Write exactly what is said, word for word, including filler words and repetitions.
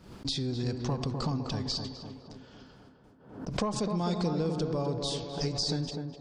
to their proper context. The Prophet Michael lived about eight centuries